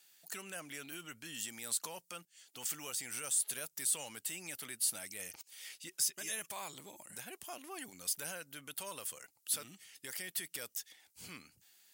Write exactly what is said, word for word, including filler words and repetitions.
åker de nämligen ur bygemenskapen, de förlorar sin rösträtt i Sametinget och lite såna här grejer. Men är det på allvar? Det här är på allvar, Jonas. Det här du betalar för. Så mm. att jag kan ju tycka att hmm,